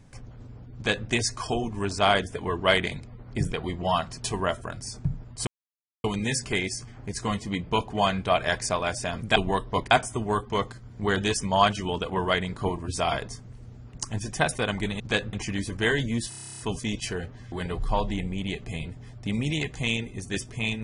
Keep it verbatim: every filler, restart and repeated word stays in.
that this code resides that we're writing is that we want to reference. So in this case, it's going to be book one dot X L S M. That's the workbook. That's the workbook where this module that we're writing code resides. And to test that, I'm going to introduce a very useful feature window called the immediate pane. The immediate pane is this pane